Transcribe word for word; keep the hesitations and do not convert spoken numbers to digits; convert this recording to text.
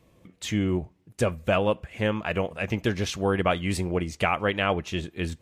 to develop him. I don't. I think they're just worried about using what he's got right now, which is is